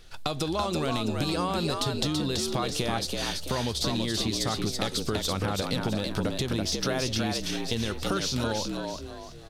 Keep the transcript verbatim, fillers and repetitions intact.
Of the long-running, Beyond the To-Do List podcast, for almost ten years, he's talked with experts on how to implement productivity strategies in their personal